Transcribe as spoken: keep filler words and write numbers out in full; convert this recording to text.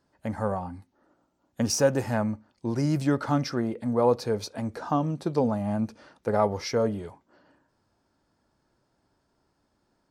in Haran. And he said to him, leave your country and relatives and come to the land that I will show you.